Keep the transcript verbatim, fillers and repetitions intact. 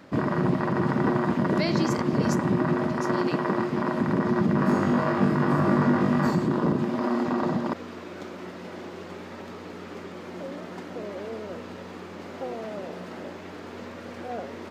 Veggies at least containing.